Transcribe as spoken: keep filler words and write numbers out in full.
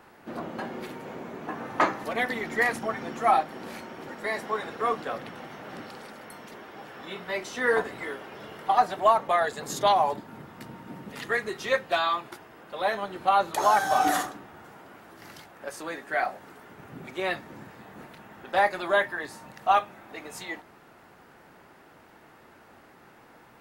Whenever you're transporting the truck, or transporting the prototype, you need to make sure that your positive lock bar is installed, and you bring the jib down to land on your positive lock bar. That's the way to travel. Again, the back of the wrecker is up. They can see your